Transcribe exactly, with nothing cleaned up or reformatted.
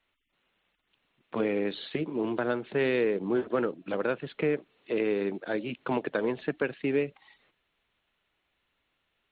Pues sí, un balance muy bueno. La verdad es que eh, allí como que también se percibe